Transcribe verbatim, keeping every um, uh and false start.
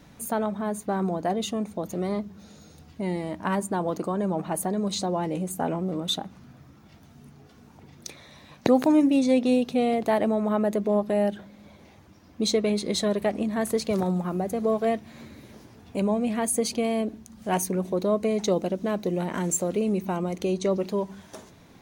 السلام هست و مادرشون فاطمه از نوادگان امام حسن مجتبی علیه السلام می باشد. دومین ویژگی که در امام محمد باقر میشه بهش اشاره کرد این هستش که امام محمد باقر امامی هستش که رسول خدا به جابر بن عبدالله انصاری میفرماید که ای جابر تو